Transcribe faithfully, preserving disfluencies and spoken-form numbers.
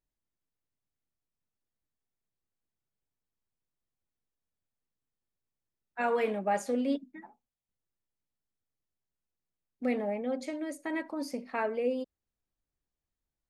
Ah, bueno, va solita. Bueno, de noche no es tan aconsejable ir,